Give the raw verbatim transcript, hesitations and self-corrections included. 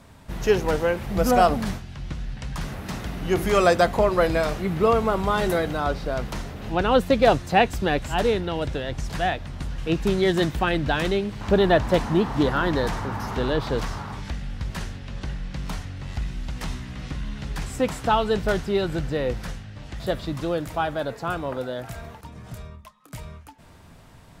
Cheers, my friend. Mezcal. You feel like that corn right now. You're blowing my mind right now, chef. When I was thinking of Tex-Mex, I didn't know what to expect. eighteen years in fine dining, putting that technique behind it, it's delicious. six thousand tortillas a day. Chef, she's doing five at a time over there.